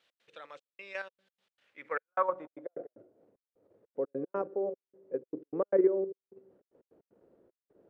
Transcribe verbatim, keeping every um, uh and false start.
nuestra Amazonía y por el lago Titicaca, por el Napo, el Putumayo,